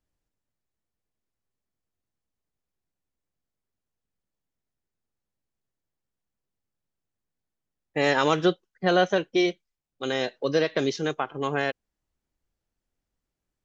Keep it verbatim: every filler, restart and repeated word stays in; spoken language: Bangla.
হ্যাঁ, আমার যত খেয়াল আছে আর কি, মানে ওদের একটা মিশনে পাঠানো হয়